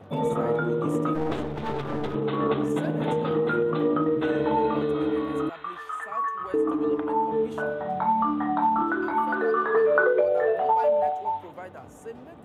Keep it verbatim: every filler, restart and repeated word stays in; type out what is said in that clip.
inside these things. The Senate government made a law to establish Southwest Development Commission and federal government order mobile network providers say make